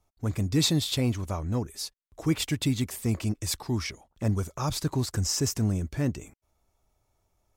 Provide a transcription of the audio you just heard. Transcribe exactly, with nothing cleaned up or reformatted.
When conditions change without notice, quick strategic thinking is crucial. And with obstacles consistently impending,